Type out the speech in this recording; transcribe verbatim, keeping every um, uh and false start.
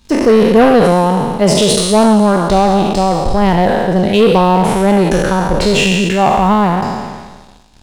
Basically, Idoneon is just one more dog-eat-dog planet with an A-bomb for any of the competition you drop behind.